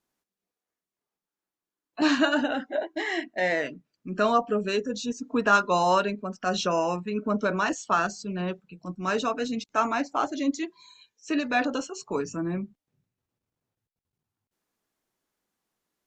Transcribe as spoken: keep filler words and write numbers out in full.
É, então aproveita de se cuidar agora, enquanto tá jovem, enquanto é mais fácil, né? Porque quanto mais jovem a gente tá, mais fácil a gente se liberta dessas coisas, né?